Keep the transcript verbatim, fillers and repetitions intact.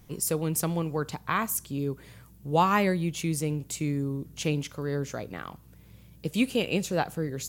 So when someone were to ask you, why are you choosing to change careers right now? If you can't answer that for your,